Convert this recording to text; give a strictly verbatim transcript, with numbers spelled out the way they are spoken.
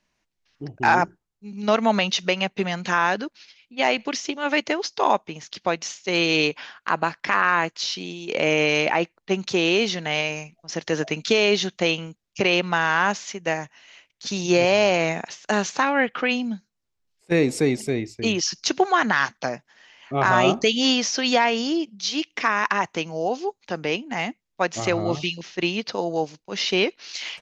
a- Uhum. normalmente bem apimentado. E aí por cima vai ter os toppings, que pode ser abacate, é, aí tem queijo, né? Com certeza tem queijo, tem crema ácida, que Uhum. é a sour cream. Sei, sei, sei, sei. Isso, tipo uma nata. Aí Aham, tem isso, e aí de cá. Ah, tem ovo também, né? Pode ser o aham. ovinho frito ou o ovo pochê.